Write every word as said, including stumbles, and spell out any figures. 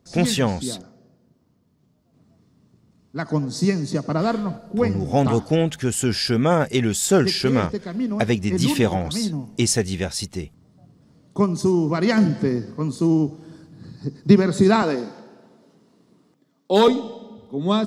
conscience, pour nous rendre compte que ce chemin est le seul chemin, avec des différences et sa diversité.